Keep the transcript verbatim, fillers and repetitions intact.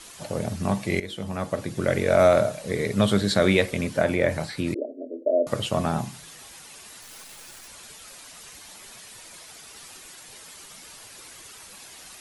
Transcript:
Sabemos, ¿no? Que eso es una particularidad. Eh, no sé si sabías que en Italia es así, digamos, que cada persona.